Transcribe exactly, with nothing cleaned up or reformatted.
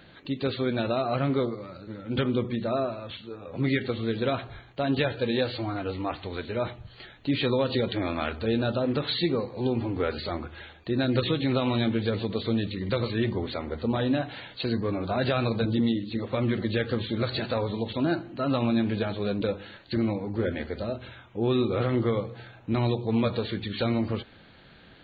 kita soinada aranga ndamdo pida umigirta sudera tanjartare ya sonaras marto zedera tişe lovachiga tunamar tayna tandaxiga ulumpunga sang tinan daso jingzamonya bejar soto soniti dagas ego samga tamayna sezigono da ajanagdan dimi jiga famjurga jakab su lakchata ozloksona tanzamonya bejar sodanda jigno guemekata ol ranga nanglo qommata su jigsangon